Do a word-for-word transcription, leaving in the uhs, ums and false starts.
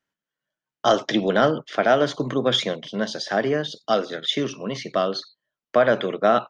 El tribunal farà les comprovacions necessàries als arxius municipals per atorgar